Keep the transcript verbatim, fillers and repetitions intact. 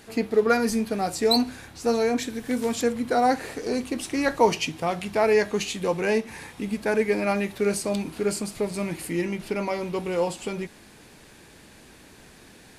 Takie problemy z intonacją zdarzają się tylko i wyłącznie w gitarach kiepskiej jakości, tak? Gitary jakości dobrej i gitary generalnie, które są, które są sprawdzonych firm i które mają dobry osprzęt.